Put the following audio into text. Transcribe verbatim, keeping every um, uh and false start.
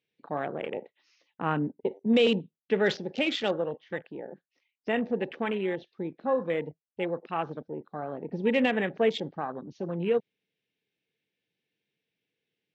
correlated. Um, it made diversification a little trickier. Then for the twenty years pre-COVID, they were positively correlated because we didn't have an inflation problem. So when yield